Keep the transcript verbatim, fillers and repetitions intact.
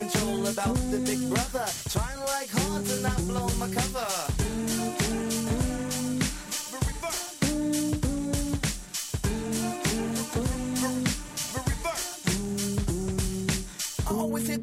control about the big brother. Trying like hard to not blow my cover. Always hit